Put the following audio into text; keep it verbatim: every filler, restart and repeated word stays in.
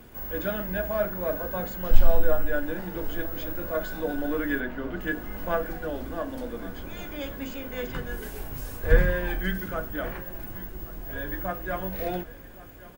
E canım ne farkı var? Ha Taksim aşağı ağlayan diyenlerin bin dokuz yüz yetmiş yedide Taksim'de olmaları gerekiyordu ki farkın ne olduğunu anlamaları için. Neydi yetmiş yedide yaşadınız? Ee, büyük bir katliam. Ee, bir katliamın ol